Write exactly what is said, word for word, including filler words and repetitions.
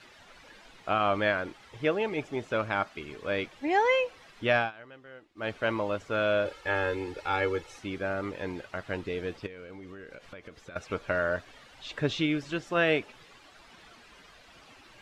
Oh man, helium makes me so happy. Like, really? Yeah, I remember my friend Melissa and I would see them, and our friend David too, and we were like obsessed with her because she was just like,